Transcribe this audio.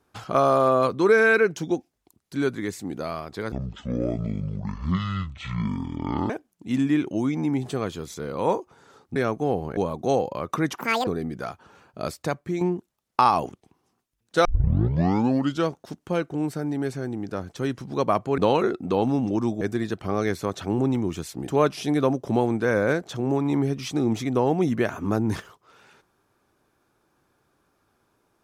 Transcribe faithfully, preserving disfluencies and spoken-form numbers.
아, 노래를 두 곡 들려드리겠습니다. 제가 좋아하는 우리 헤이지의 일일오이 님이 신청하셨어요. 노래하고 하고 크레이지 크라이 노래입니다. 아, Stepping Out. 자, 우리 저 구팔공사 님의 사연입니다. 저희 부부가 맞벌이 널 너무 모르고 애들이 이제 방학에서 장모님이 오셨습니다. 도와주시는 게 너무 고마운데 장모님이 해주시는 음식이 너무 입에 안 맞네요.